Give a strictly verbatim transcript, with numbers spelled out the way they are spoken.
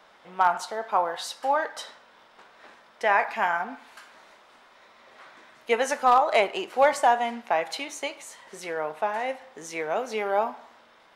monster power sport dot com. Give us a call at eight four seven, five two six, zero five zero zero.